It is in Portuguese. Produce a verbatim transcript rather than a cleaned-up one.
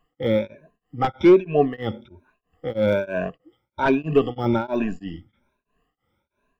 é, naquele momento, é, ainda numa análise